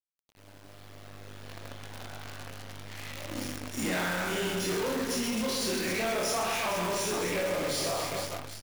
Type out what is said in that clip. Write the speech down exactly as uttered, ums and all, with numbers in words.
يعني انت قلتي نص الاجابه صح ونص الاجابه مش صح.